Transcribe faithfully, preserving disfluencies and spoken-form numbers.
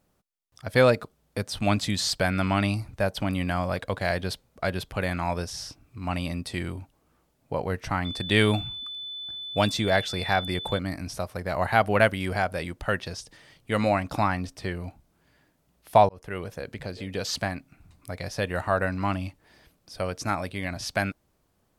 I feel like it's once you spend the money, that's when you know, like, okay, I just I just put in all this money into what we're trying to do. Once you actually have the equipment and stuff like that, or have whatever you have that you purchased, you're more inclined to follow through with it because you just spent, like I said, your hard-earned money. So it's not like you're going to spend